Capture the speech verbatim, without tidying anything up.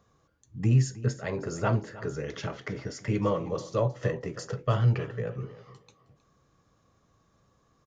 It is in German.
Dies ist ein gesamtgesellschaftliches Thema und muss sorgfältigst behandelt werden.